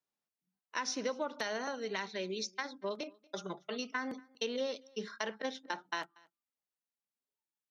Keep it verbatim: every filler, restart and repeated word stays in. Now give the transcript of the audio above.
Ha sido portada de las revistas Vogue, Cosmopolitan, Elle y Harper's Bazaar.